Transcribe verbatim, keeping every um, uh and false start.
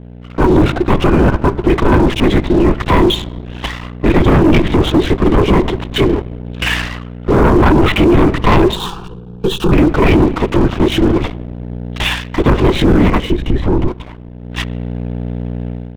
Равнишко, которое откликалось через этот танц. И это в некотором смысле продолжает эту тему. Равнишко не танц. История Украины, которых носил мир. Которых носил мир российский солдат.